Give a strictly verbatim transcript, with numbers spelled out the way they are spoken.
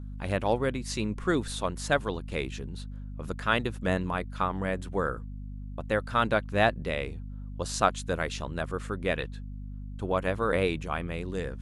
I had already seen proofs on several occasions of the kind of men my comrades were, but their conduct that day was such that I shall never forget it, to whatever age I may live.